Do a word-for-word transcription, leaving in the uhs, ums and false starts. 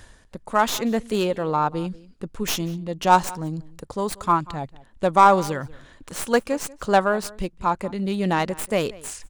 The crush in the theater lobby, the pushing, the jostling, the close contact, the Wowzer, the slickest, cleverest pickpocket in the United States.